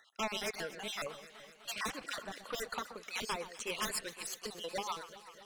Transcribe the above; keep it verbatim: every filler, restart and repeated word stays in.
Oh, I don't know. He hadn't got that queer cock with the eyes he has when he's spinning along.